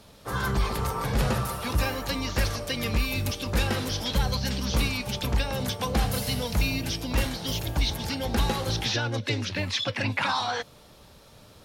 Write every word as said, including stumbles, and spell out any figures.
Eu cá não tenho exército, tenho amigos. Trocamos rodadas entre os vivos. Trocamos palavras e não tiros. Comemos uns petiscos e não balas, que já não temos dentes para trincar.